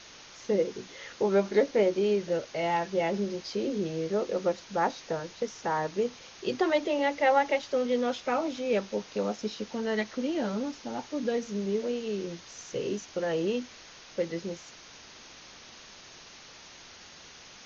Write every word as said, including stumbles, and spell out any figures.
Sei. O meu preferido é a Viagem de Chihiro. Eu gosto bastante, sabe? E também tem aquela questão de nostalgia, porque eu assisti quando era criança, lá por dois mil e seis por aí. Foi dois mil e seis.